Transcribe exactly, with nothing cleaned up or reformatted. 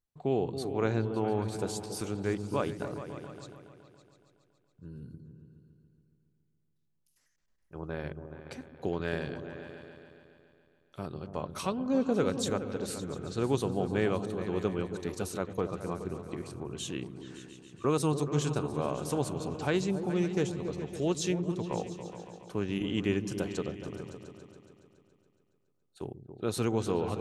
こう、そこら辺の人たちとつるんではいたっていう感じ。うん。でもね、結構ね、あの、やっぱ考え方が違ったりするよね。それこそもう迷惑とかどうでもよくてひたすら声かけまくるっていう人もいるし、俺がその属してたのが、そもそもその対人コミュニケーションとかそのコーチングとかを取り入れてた人だったのよ。そう。それこそ、